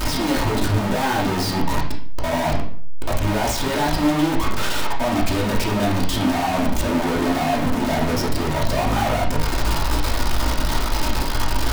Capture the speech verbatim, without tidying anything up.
Szóval, hogy beáldozzuk a, a privátszférát mondjuk, annak érdekében, hogy Kína felugorjon a világvezető hatalmává.